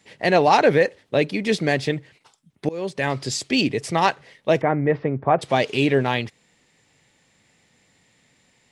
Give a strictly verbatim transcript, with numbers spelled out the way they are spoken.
And a lot of it, like you just mentioned, boils down to speed. It's not like I'm missing putts by eight or nine.